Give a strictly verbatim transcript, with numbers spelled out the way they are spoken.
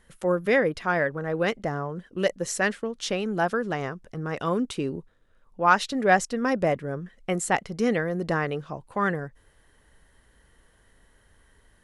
for very tired when I went down, lit the central chain lever lamp and my own too, washed and dressed in my bedroom, and sat to dinner in the dining hall corner.